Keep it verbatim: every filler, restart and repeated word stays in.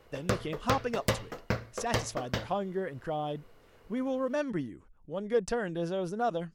Then they came hopping up to it, satisfied their hunger, and cried, "We will remember you. One good turn deserves another."